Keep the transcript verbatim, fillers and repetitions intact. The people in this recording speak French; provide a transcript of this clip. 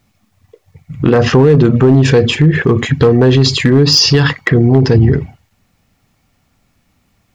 La forêt de Bonifatu occupe un majestueux cirque montagneux.